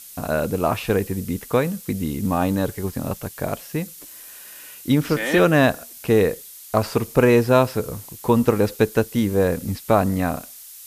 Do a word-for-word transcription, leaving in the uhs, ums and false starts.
uh, dell'hash rate di Bitcoin, quindi miner che continuano ad attaccarsi. Inflazione sì. che a sorpresa, contro le aspettative, in Spagna